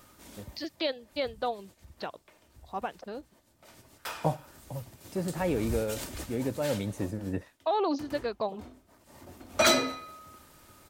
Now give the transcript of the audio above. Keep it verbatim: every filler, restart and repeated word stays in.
就是电电动脚滑板车。哦哦，就是它有一个有一个专有名词，是不是？欧陆是这个公司。